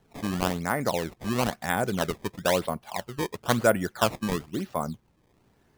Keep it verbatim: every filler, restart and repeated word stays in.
two hundred ninety-nine dollars, do you want to add another fifty dollars on top of it? It comes out of your customer's refund.